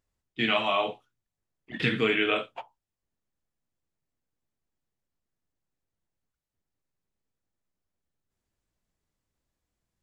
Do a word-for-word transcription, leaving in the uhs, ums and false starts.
Do you know how you typically do that?